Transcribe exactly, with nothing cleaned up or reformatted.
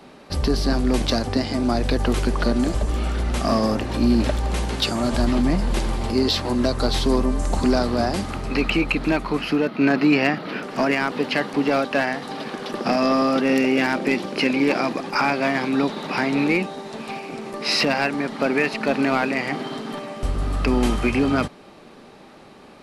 रास्ते से हम लोग जाते हैं मार्केट उर्केट करने। और ये छावड़ादानो में ये होंडा का शोरूम खुला हुआ है। देखिए कितना खूबसूरत नदी है और यहाँ पे छठ पूजा होता है। और यहाँ पे चलिए अब आ गए हम लोग फाइनली शहर में प्रवेश करने वाले हैं। तो वीडियो में